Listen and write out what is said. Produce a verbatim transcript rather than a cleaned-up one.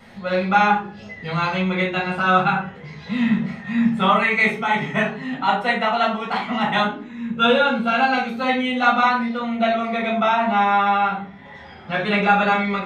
Walang iba, yung aking magandang asawa. Sorry kay Spiker. Outside ako lang buta yung ngayon. So yun, sana nagustuhan niyo yung laban nitong dalawang gagamba na, na pinaglaban namin mag